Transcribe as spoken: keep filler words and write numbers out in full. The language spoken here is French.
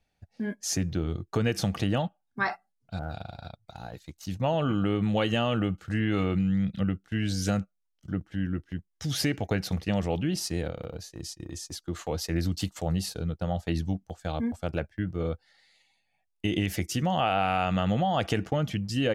mmh. c'est de connaître son client. Ouais. Euh, bah, effectivement, le moyen le plus, euh, le, plus in- le, plus, le plus poussé pour connaître son client aujourd'hui, c'est, euh, c'est, c'est, c'est, ce que for- c'est les outils que fournissent notamment Facebook pour faire, mmh. pour faire de la pub. Euh, et, et effectivement, à, à un moment, à quel point tu te dis,